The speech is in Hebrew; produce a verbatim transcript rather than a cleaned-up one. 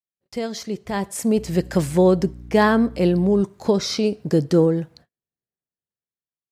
יותר שליטה עצמית וכבוד גם אל מול קושי גדול.